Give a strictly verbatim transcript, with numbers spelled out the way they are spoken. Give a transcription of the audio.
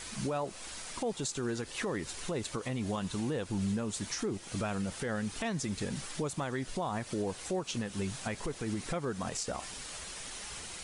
Well, Colchester is a curious place for anyone to live who knows the truth about an affair in Kensington, was my reply, for fortunately I quickly recovered myself.